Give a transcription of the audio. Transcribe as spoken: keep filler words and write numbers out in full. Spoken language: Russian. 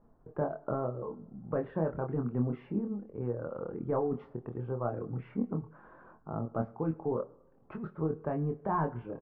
Это э, большая проблема для мужчин, и э, я очень сопереживаю мужчинам, э, поскольку чувствуют они так же,